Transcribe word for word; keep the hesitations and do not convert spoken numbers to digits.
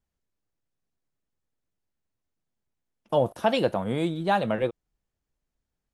哦，它这个等于宜家里面这个